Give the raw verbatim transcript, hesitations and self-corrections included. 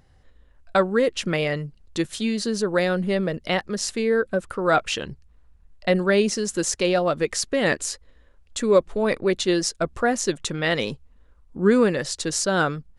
A rich man diffuses around him an atmosphere of corruption and raises the scale of expense to a point which is oppressive to many, ruinous to some,